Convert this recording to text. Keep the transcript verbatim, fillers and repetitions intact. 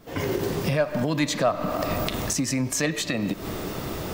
Herr Wodiczka, Sie sind selbstständig.